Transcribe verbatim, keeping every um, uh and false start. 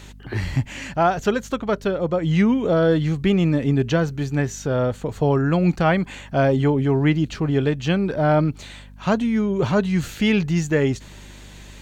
uh, so let's talk about uh, about you. Uh, you've been in in the jazz business uh, for for a long time. Uh, you're you're really truly a legend. Um, how do you how do you feel these days?